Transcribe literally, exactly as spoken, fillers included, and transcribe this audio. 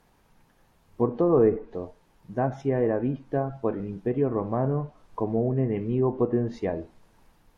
Por todo esto, Dacia era vista por el Imperio romano como un enemigo potencial.